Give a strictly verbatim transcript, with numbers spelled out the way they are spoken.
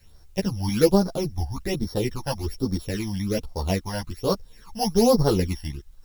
এটা মূল্যৱান আৰু বহুতে বিচাৰি থকা বস্তু বিচাৰি উলিওৱাত সহায় কৰাৰ পিছত মোৰ বৰ ভাল লাগিছিল।